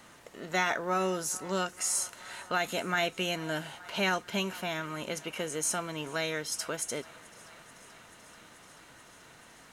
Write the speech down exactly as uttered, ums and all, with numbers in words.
that rose looks like it might be in the pale pink family is because there's so many layers twisted.